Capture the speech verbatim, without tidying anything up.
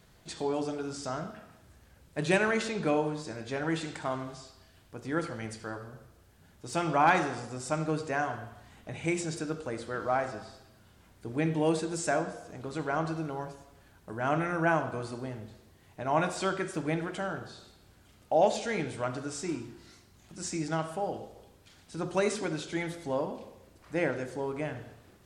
toils under the sun. A generation goes and a generation comes, but the earth remains forever. The sun rises as the sun goes down and hastens to the place where it rises. The wind blows to the south and goes around to the north. Around and around goes the wind, and on its circuits the wind returns. All streams run to the sea, but the sea is not full. To the place where the streams flow, there they flow again.